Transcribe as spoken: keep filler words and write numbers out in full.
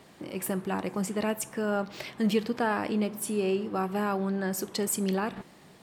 exemplare. Considerați că în virtutea inepției va avea un succes similar?